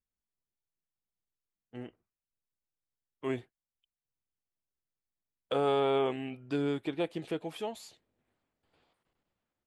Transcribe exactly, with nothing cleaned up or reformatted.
Mm. Oui. Euh, de quelqu'un qui me fait confiance?